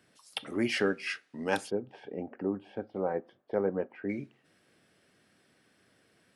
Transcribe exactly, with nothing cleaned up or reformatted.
Research methods include satellite telemetry,